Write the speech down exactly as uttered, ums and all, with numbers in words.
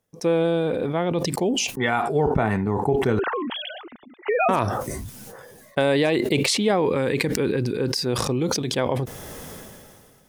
uh, waren dat die calls? Ja, oorpijn door koptelefoon. Ah, uh, jij, ik zie jou, uh, ik heb het, het, het geluk dat ik jou af en toe